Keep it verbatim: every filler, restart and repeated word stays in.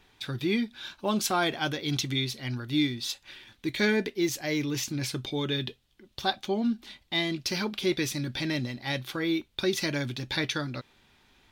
to review, alongside other interviews and reviews. The Curb is a listener-supported platform, and to help keep us independent and ad-free, please head over to patreon dot com